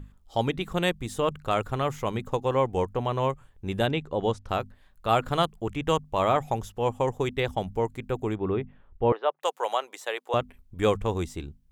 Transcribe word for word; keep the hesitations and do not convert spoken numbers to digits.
সমিতিখনে পিছত কাৰখানাৰ শ্ৰমিকসকলৰ বৰ্তমানৰ নিদানিক অৱস্থাক কাৰখানাত অতীতত পাৰাৰ সংস্পৰ্শৰ সৈতে সম্পৰ্কিত কৰিবলৈ পৰ্যাপ্ত প্ৰমাণ বিচাৰি পোৱাত ব্যৰ্থ হৈছিল।